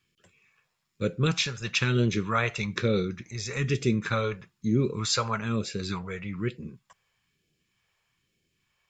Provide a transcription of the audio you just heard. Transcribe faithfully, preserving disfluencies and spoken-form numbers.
But much of the challenge of writing code is editing code you or someone else has already written.